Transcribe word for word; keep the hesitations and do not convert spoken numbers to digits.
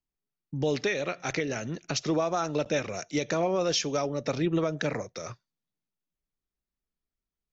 Voltaire, aquell any, es trobava a Anglaterra i acabava d'eixugar una terrible bancarrota.